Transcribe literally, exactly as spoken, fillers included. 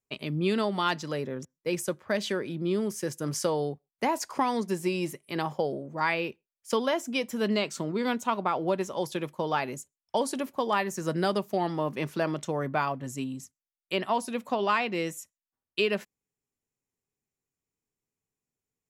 immunomodulators. They suppress your immune system. So that's Crohn's disease in a whole, right? So let's get to the next one. We're going to talk about what is ulcerative colitis. Ulcerative colitis is another form of inflammatory bowel disease. In ulcerative colitis, it affects